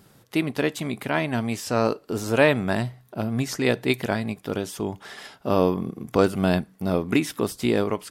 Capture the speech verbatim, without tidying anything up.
Tými tretími krajinami sa zrejme myslia tie krajiny, ktoré sú povedzme v blízkosti Európskej